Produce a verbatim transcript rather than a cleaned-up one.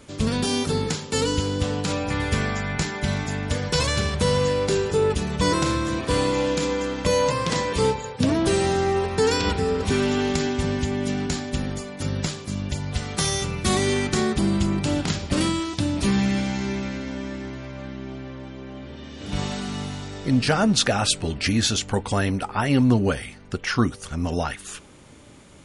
In John's Gospel, Jesus proclaimed, "I am the way, the truth, and the life."